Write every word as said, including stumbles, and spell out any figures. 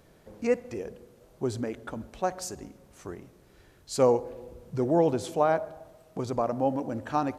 it did was make complexity free. So The World is Flat was about a moment when conic